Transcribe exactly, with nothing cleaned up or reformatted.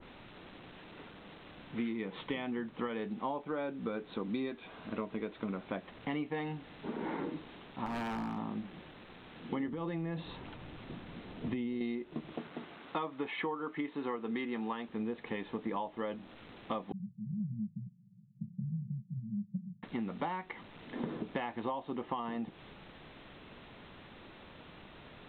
the standard threaded all thread, but so be it. I don't think it's going to affect anything. Um, when you're building this, the of the shorter pieces, or the medium length in this case with the all thread, of in the back, the back is also defined.